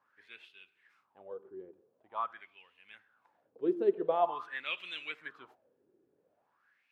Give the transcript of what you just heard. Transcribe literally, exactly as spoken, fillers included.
existed and were created. To God be the glory. Amen. Please take your Bibles and open them with me to